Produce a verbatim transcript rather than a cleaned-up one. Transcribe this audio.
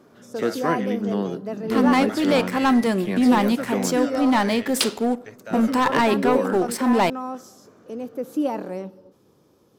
थांनाय फैलाय खालामदों बिमानि खाथियाव फैनानै गोसोखौ हमथा आइ गावखौ सामलाय